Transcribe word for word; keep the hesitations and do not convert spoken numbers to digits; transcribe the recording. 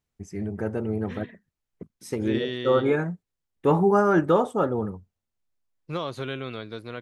Y sí, nunca termino, pero seguir la Sí. historia. ¿Tú has jugado el dos o el uno? No, solo el uno, el dos no lo